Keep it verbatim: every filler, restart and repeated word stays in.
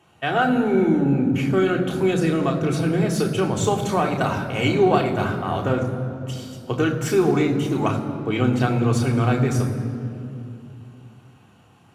다양한 표현을 통해서 이런 음악들을 설명했었죠. 뭐 소프트 락이다, 에이오알이다, 아 어덜티 어덜트 오리엔티드 락 뭐 이런 장르로 설명하기도 했었